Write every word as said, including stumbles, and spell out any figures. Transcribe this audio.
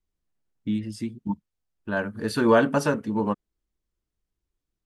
Sí, sí, sí. Claro, eso igual pasa tipo con